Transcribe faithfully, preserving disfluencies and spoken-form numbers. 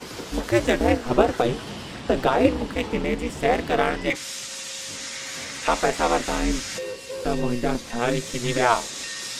मूंखे जॾहिं ख़बर पई त गाइड मूंखे किले जी सैर कराइण जे छा पैसा वरिता आहिनि त मुंहिंजा ध्यान खिजी विया।